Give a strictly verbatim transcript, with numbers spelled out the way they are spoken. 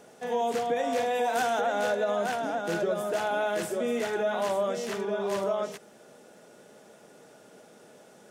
قبه الان به جز تصویر عاشوران